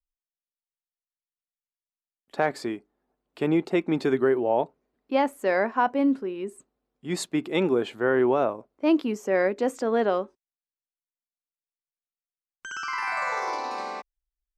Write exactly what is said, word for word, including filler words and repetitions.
Taxi, can you take me to the Great Wall? Yes, sir. Hop in, please. You speak English very well. Thank you, sir. Just a little.